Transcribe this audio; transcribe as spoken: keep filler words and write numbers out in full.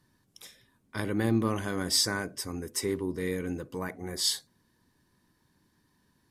I remember how I sat on the table there in the blackness.